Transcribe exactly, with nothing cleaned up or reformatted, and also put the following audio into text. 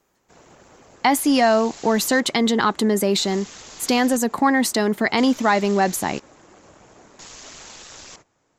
S E O, or search engine optimization, stands as a cornerstone for any thriving website.